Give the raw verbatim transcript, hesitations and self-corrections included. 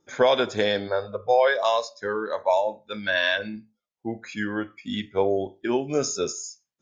prodded him, and the boy asked her about the man who cured people illnesses.